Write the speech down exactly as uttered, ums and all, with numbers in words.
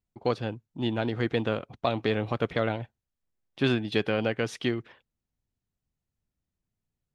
过程，你哪里会变得帮别人画得漂亮呢？就是你觉得那个 skill